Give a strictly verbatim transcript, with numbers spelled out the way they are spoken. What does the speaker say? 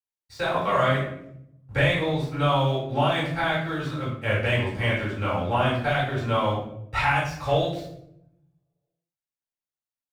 South, all right. Bengals, no. Lions, Packers, uh, Bengals, Panthers, no. Lions, Packers, no. Pats, Colts.